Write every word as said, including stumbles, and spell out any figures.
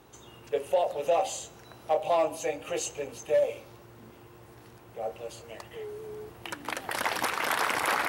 that fought with us upon Saint Crispin's Day. God bless America.